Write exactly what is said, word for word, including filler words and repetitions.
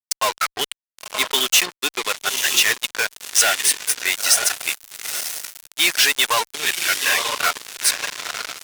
работу и получил выговор от начальника за отсутствие дисциплины. Их же не волнует, когда они работают.